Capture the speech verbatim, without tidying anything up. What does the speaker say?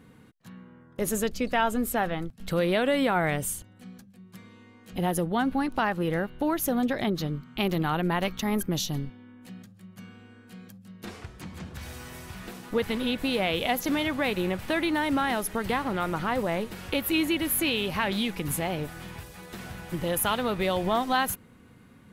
This is a two thousand seven Toyota Yaris. It has a one point five liter four-cylinder engine and an automatic transmission. With an E P A estimated rating of thirty-nine miles per gallon on the highway, it's easy to see how you can save. This automobile won't last